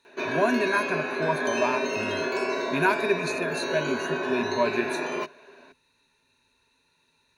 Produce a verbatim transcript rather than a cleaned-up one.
One, they're not going to cost a lot to make. You're not going to be spending triple A budgets